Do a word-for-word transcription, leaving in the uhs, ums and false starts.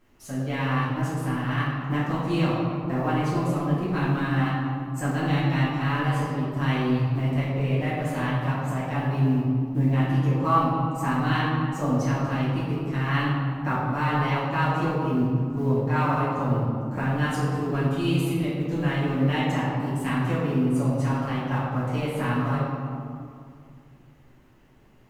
สัญญานักศึกษานักท่องเที่ยวแต่ว่าในช่วงสองเดือนที่ผ่านมาสำนักงานการค้าและเศรษฐกิจไทยในไทเปได้ประสานกับสายการบินหน่วยงานที่เกี่ยวข้องสามารถส่งชาวไทยที่ติดค้างกลับบ้านแล้วเก้าเที่ยวบินรวมเก้าร้อยคนครั้งล่าสุดคือวันที่สิบเอ็ดมิถุนายนได้จัดอีกสามเที่ยวบินส่งชาวไทยกลับประเทศสามร้อย